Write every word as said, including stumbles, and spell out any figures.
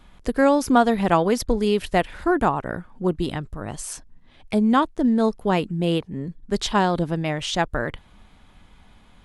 The girl's mother had always believed that her daughter would be empress, and not the milk-white maiden, the child of a mere shepherd.